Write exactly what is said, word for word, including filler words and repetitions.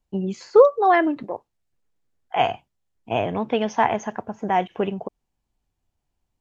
Isso não é muito bom. É, é, eu não tenho essa, essa capacidade por enquanto.